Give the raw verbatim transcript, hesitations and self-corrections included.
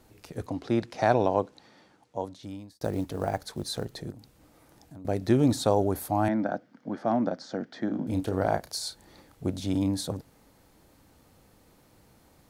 a complete catalog of genes that interacts with S I R two. And by doing so, we find that we found that S I R two interacts with genes of